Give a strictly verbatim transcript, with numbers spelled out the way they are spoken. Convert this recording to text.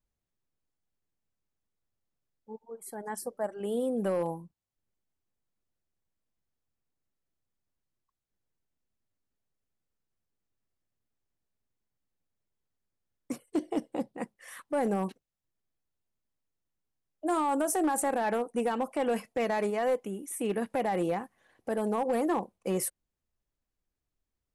Uy, suena súper lindo. Bueno, no, no se me hace raro. Digamos que lo esperaría de ti, sí lo esperaría, pero no, bueno, es